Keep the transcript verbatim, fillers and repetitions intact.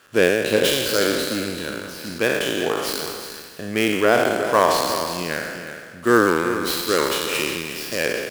They kept excited engines, bent towards, and made rapid crosses in the air, girding the spread machines.